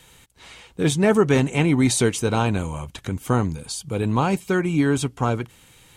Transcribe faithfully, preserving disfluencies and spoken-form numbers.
There's never been any research that I know of to confirm this, but in my thirty years of private